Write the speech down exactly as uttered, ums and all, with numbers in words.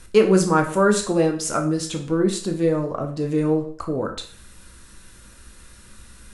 It was my first glimpse of Mister Bruce DeVille of DeVille Court.